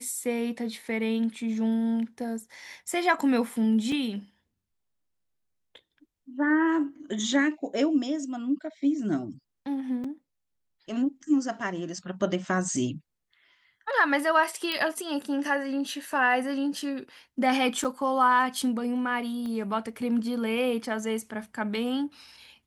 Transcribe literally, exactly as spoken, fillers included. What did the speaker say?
receita diferente juntas. Você já comeu fondue? Já, já co- eu mesma nunca fiz, não. Uhum. Eu não tenho os aparelhos para poder fazer. Ah, mas eu acho que, assim, aqui em casa a gente faz, a gente derrete chocolate em banho-maria, bota creme de leite, às vezes, pra ficar bem.